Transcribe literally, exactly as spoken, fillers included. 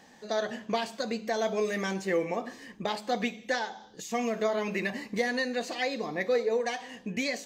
तर वास्तविकतालाई बोल्ने मान्छे हो म, वास्तविकतासँग डराउँदिन। ज्ञानेन्द्र साई भनेको एउटा देश